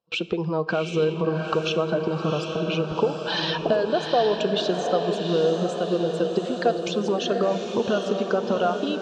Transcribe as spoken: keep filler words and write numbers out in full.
Przepiękne okazy borowikow szlachetnych oraz podgrzybków. Dostał oczywiście, został wystawiony certyfikat przez naszego klasyfikatora i